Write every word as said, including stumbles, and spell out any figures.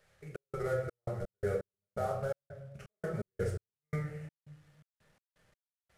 i dobrać dane, człowiek jest